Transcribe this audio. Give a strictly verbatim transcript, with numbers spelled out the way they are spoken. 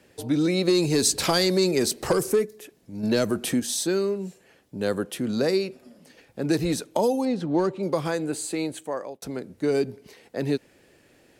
Believing his timing is perfect, never too soon, never too late, and that he's always working behind the scenes for our ultimate good, and his